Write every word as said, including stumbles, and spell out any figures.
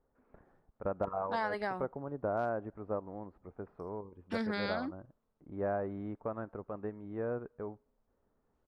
Pra dar aula Ah, tipo, pra legal. comunidade, pros alunos, professores, da federal, Uhum. né? E aí, quando entrou pandemia, eu